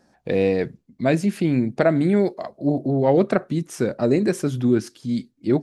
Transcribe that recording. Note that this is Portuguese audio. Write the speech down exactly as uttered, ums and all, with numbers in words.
É, mas enfim, pra mim, o, o- o- a outra pizza, além dessas duas que eu